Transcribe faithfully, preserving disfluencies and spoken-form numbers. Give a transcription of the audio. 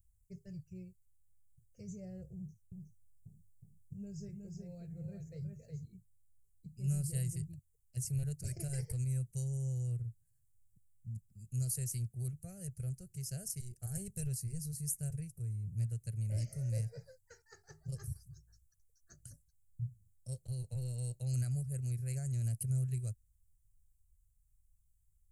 ¿Qué tal que, que sea un, un no sé, no sé, algo re fake? No, o sea, así me lo tuve que haber comido por, no sé, sin culpa, de pronto quizás, y, ay, pero sí, eso sí está rico, y me lo terminé de comer. O, o, o, o, o una mujer muy regañona que me obligó a